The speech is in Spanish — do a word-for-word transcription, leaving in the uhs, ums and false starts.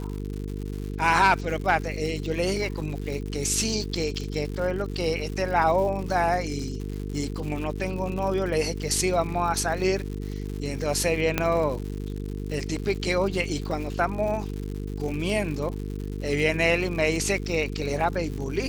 Ajá, pero espérate, eh, yo le dije como que, que sí, que, que, que esto es lo que, esta es la onda y, y como no tengo un novio, le dije que sí, vamos a salir. Y entonces vino el tipo y que, oye, y cuando estamos comiendo, eh, viene él y me dice que, que él era beisbolista.